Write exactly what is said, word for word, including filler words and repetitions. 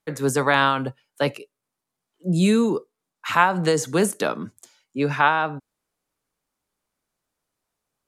was around, like, you have this wisdom. You have